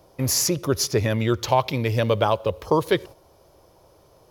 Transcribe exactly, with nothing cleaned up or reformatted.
secrets to him. You're talking to him about the perfect